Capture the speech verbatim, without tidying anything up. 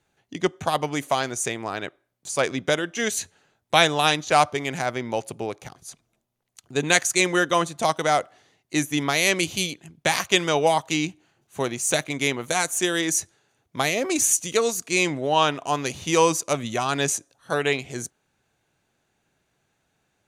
You could probably find the same line at slightly better juice by line shopping and having multiple accounts. The next game we're going to talk about is the Miami Heat back in Milwaukee for the second game of that series. Miami steals game one on the heels of Giannis hurting his